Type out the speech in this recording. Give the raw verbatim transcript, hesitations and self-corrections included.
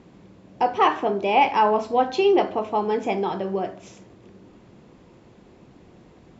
apart from that I was watching the performance and not the words